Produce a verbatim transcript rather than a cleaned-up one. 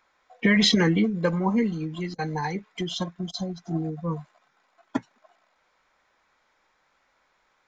Traditionally, the mohel uses a knife to circumcise the newborn.